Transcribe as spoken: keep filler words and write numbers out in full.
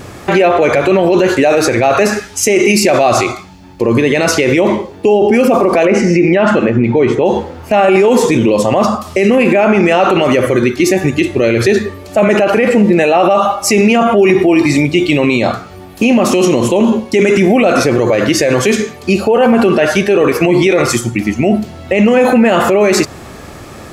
από εκατόν ογδόντα χιλιάδες εργάτες σε ετήσια βάση. Πρόκειται για ένα σχέδιο το οποίο θα προκαλέσει ζημιά στον εθνικό ιστό, θα αλλοιώσει την γλώσσα μας, ενώ οι γάμοι με άτομα διαφορετικής εθνικής προέλευσης θα μετατρέψουν την Ελλάδα σε μια πολυπολιτισμική κοινωνία. Είμαστε ως γνωστόν και με τη βούλα της Ευρωπαϊκής Ένωσης η χώρα με τον ταχύτερο ρυθμό γύρανσης του πληθυσμού, ενώ έχουμε αθρώες